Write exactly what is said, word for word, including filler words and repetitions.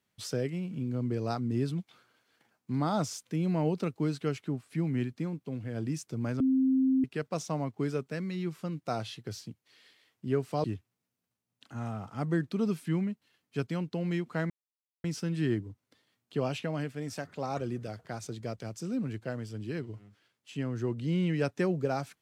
conseguem engambelar mesmo. Mas tem uma outra coisa que eu acho que o filme, ele tem um tom realista, mas ele quer passar uma coisa até meio fantástica, assim. E eu falo que a abertura do filme já tem um tom meio Carmen Sandiego, que eu acho que é uma referência clara ali da Caça de Gato e Rato. Vocês lembram de Carmen Sandiego? Uhum. Tinha um joguinho e até o gráfico